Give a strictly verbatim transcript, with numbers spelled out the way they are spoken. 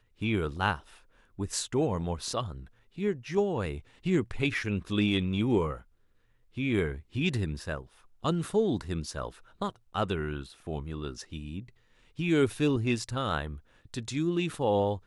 Here laugh, with storm or sun, here joy, here patiently inure. Here heed himself, unfold himself, not others' formulas heed. Here fill his time, to duly fall